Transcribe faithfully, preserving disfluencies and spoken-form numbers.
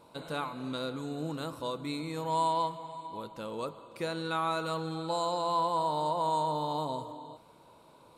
تعملون خبيرا وتوكل على الله